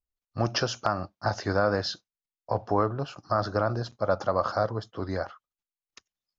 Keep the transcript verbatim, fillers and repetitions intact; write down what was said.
Muchos van a ciudades o pueblos más grandes para trabajar o estudiar.